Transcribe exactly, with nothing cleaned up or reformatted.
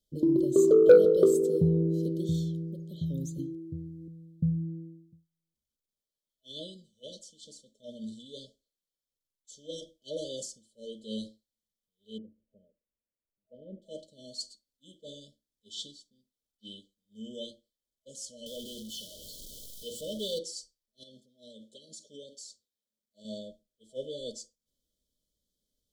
Nimm das Allerbeste für dich mit nach Hause. Ein herzliches Willkommen hier zur allerersten Folge Lebenszeit. Dein Podcast über Geschichten, die nur das wahre Leben schreibt. Bevor wir jetzt einfach mal ganz kurz, äh, bevor wir jetzt